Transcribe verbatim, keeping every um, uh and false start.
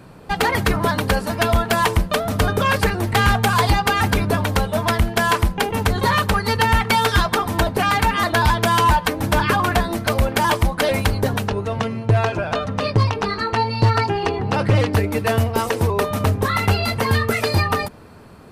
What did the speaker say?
gidan ango